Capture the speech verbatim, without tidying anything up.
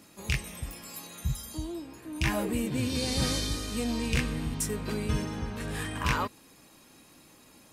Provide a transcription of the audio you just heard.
I'll be the air you need to breathe.